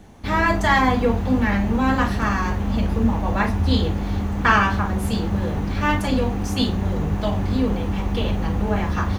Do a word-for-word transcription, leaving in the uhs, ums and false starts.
ถ้าจะยกตรงนั้นว่าราคาเห็นคุณหมอบอกว่ากรีดตาค่ะมันสี่หมื่นถ้าจะยกสี่หมื่นตรงที่อยู่ในแพ็กเกจนั้นด้วยอะค่ะ